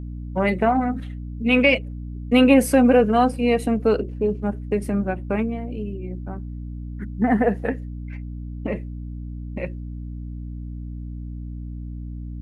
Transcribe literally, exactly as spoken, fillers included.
Ou então ninguém, ninguém se lembra de nós e acham que, que nós pertencemos à Espanha e então.